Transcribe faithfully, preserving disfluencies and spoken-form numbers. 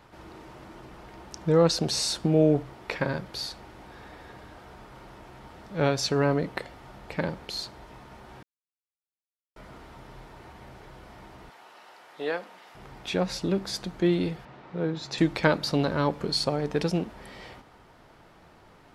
There are some small caps, uh, ceramic caps. Yeah, just looks to be those two caps on the output side. There doesn't